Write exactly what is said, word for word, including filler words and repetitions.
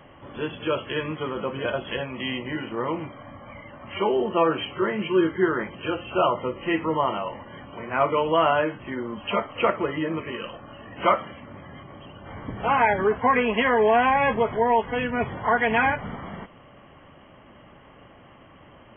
This just into the W S N D newsroom. Shoals are strangely appearing just south of Cape Romano. We now go live to Chuck Chuckley in the field. Chuck? Hi, reporting here live with world-famous Argonaut